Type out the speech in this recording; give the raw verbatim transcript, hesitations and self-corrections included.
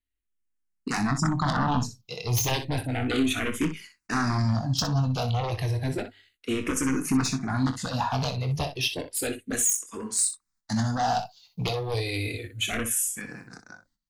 يعني مثلا ممكن اقول ازيك مثلا عامل ايه مش عارف ايه، آه ان شاء الله هنبدا النهارده كذا كذا إيه كذا كذا، في مشاكل عندك في اي حاجه نبدا قشطه سلك بس خلاص. انما بقى جو مش عارف